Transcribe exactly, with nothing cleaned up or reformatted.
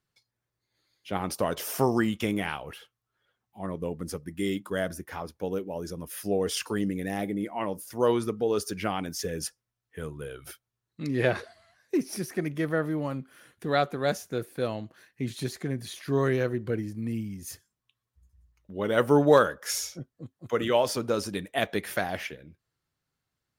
John starts freaking out. Arnold opens up the gate, grabs the cop's bullet while he's on the floor screaming in agony. Arnold throws the bullets to John and says, he'll live. Yeah. He's just going to give everyone throughout the rest of the film, he's just going to destroy everybody's knees. Whatever works. But he also does it in epic fashion.